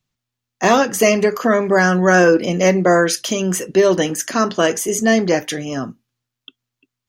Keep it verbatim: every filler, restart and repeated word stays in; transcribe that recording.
Alexander Crome Brown Road in Edinburgh's King's Buildings complex is named after him.